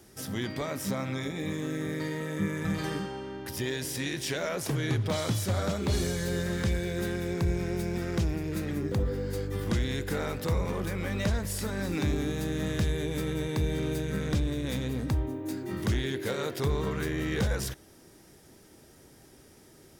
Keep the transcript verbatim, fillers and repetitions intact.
Вы, пацаны, где сейчас вы, пацаны? Вы, которым нет цены, вы, которые